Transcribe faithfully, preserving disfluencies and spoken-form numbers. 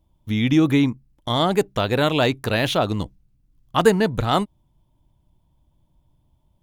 Video game ആകെ തകരാറിലായി crash ആകുന്നു. അത് എന്നെ ഭ്രാന്ത്